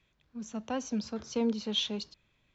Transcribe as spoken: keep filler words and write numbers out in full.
высота семьсот семьдесят шесть